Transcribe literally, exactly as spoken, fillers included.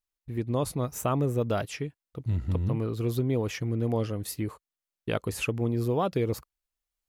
відносно саме задачі. Тобто, uh-huh. тобто ми зрозуміло, що ми не можемо всіх якось шаблонізувати і роз...